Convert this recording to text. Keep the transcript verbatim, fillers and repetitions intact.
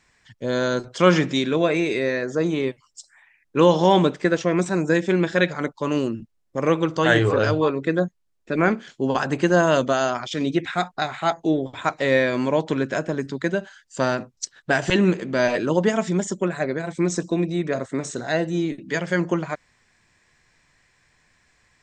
آه تراجيدي اللي هو ايه، آه زي اللي هو غامض كده شويه، مثلا زي فيلم خارج عن القانون. الراجل طيب في ايوه ايوه. الاول وكده، تمام، وبعد كده بقى عشان يجيب حق حقه وحق آه، مراته اللي اتقتلت وكده، فبقى فيلم بقى اللي هو بيعرف يمثل كل حاجه، بيعرف يمثل كوميدي، بيعرف يمثل عادي، بيعرف يعمل كل حاجه.